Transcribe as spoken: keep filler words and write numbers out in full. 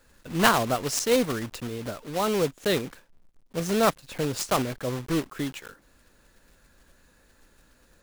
Now that was savory to me that one would think was enough to turn the stomach of a brute creature.